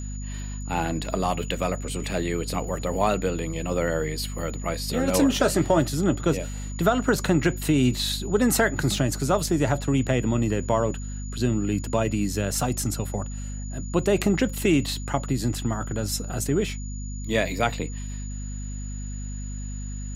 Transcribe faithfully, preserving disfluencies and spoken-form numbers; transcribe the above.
And a lot of developers will tell you it's not worth their while building in other areas where the prices yeah, are lower. It's an interesting point, isn't it? Because yeah. developers can drip feed within certain constraints, because obviously they have to repay the money they borrowed, presumably to buy these uh, sites and so forth. Uh, but they can drip feed properties into the market as, as they wish. Yeah, exactly.